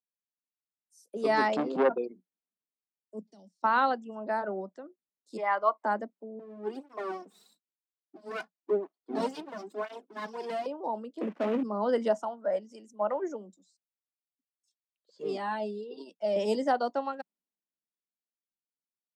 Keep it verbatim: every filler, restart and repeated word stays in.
E aí, então, fala de uma garota que é adotada por irmãos. Dois irmãos, uma mulher e um homem, que eles são irmãos, eles já são velhos e eles moram juntos. Sim. E aí, é, eles adotam uma